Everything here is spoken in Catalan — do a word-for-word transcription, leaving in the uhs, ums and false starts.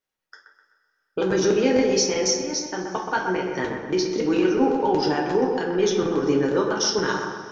La majoria de llicències tampoc permeten distribuir-lo o usar-lo amb més d'un ordinador personal.